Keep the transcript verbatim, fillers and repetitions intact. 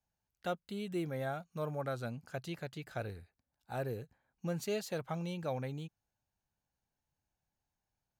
ताप्ती दैमाया नर्मदाजों खाथि-खाथि खारो, आरो मोनसे सेरफांनि गावनायनि